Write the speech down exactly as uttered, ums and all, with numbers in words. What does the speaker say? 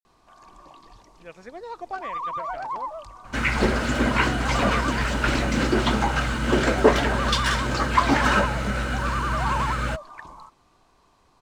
Sta seguendo la Coppa America per caso?